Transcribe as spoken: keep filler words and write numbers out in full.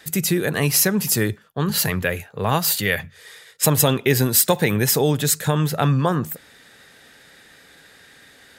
fifty-two and A seventy-two on the same day last year. Samsung isn't stopping. This all just comes a month